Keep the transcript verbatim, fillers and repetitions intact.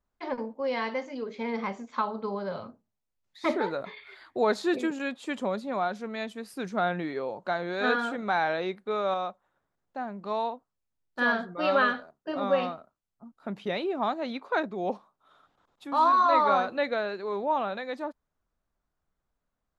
很贵啊，但是有钱人还是超多的。是的，我是就是去重庆玩，顺便去四川旅游，感觉去嗯买了一个蛋糕，叫什嗯，贵吗？么？贵不贵？嗯、很便宜，好像才一块多，就是那个哦，那个我忘了，那个叫